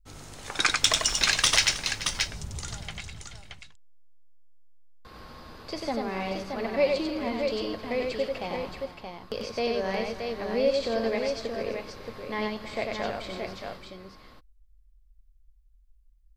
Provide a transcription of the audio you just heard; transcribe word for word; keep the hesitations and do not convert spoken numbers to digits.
To summarise, when approaching penalty, approach with care, stabilise and reassure the rest of the group. Now you can stretch options.